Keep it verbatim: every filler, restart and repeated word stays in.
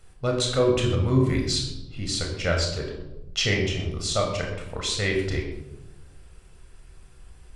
"Let's go to the movies," he suggested, changing the subject for safety.